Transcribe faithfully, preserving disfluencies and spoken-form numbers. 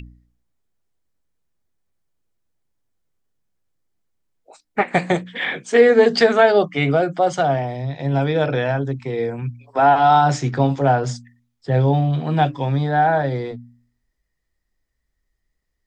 Sí, de hecho es algo que igual pasa en, en la vida real, de que vas y compras según una comida, eh,